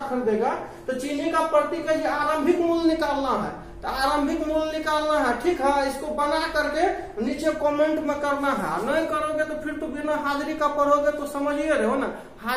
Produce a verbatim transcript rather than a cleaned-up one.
खरीदेगा तो चीनी का प्रति केजी आरंभिक मूल्य निकालना है, तो आरंभिक मूल्य निकालना है, ठीक है। इसको बना करके नीचे कमेंट में करना है, नहीं करोगे तो फिर तो बिना हाजिरी का पढ़ोगे तो समझिए रहे हो ना।